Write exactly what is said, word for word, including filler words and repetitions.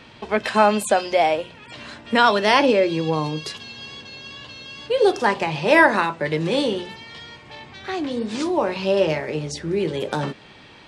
overcome someday. Not with that hair, you won't. You look like a hair hopper to me. I mean, your hair is really un...